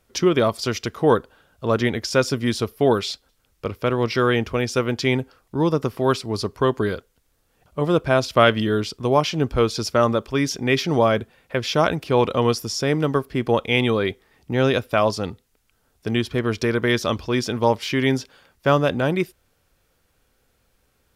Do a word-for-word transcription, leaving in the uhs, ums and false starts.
two of the officers to court, alleging excessive use of force, but a federal jury in twenty seventeen ruled that the force was appropriate. Over the past five years, the Washington Post has found that police nationwide have shot and killed almost the same number of people annually, nearly a thousand. The newspaper's database on police-involved shootings found that ninety